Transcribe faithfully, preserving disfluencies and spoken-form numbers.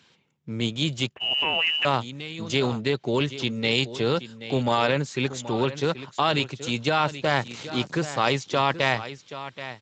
मिगी यकीन जे उंदे कोल चेन्नई च कुमारन सिल्क स्टोर च हर इक चीजा आस्तै इक साइज चार्ट है।